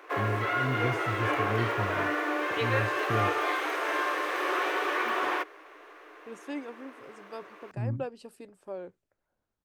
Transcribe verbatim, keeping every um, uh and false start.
Äh, unrestliches Gerät haben. Und ja. Deswegen auf jeden Fall, also bei Papageien Mhm. bleibe ich auf jeden Fall.